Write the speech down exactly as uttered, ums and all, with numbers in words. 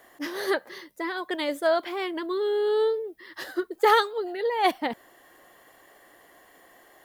จ้าง Organizer แพงนะมึง จ้างมึงนี่แหละ